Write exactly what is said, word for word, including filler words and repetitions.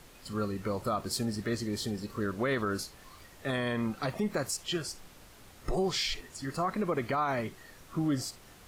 it's really built up as soon as he basically as soon as he cleared waivers. And I think that's just bullshit. You're talking about a guy who is